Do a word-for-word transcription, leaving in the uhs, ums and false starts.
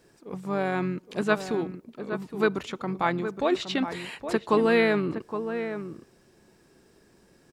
в, за всю виборчу кампанію в Польщі. Це коли...